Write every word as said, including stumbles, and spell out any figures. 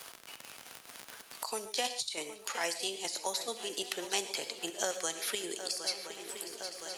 Congestion pricing has also been implemented in urban freeways.